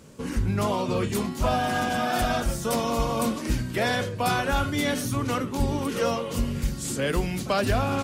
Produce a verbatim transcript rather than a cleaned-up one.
No doy un paso, que para mí es un orgullo ser un payaso.